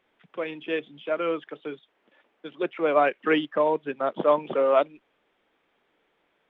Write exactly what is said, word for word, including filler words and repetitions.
playing Chasing Shadows because there's there's literally like three chords in that song. So I